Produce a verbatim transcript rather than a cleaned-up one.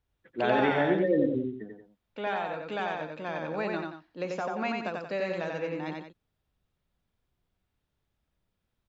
La adrenalina Claro, del chiste. claro, claro, claro. Bueno, les aumenta a ustedes la adrenalina.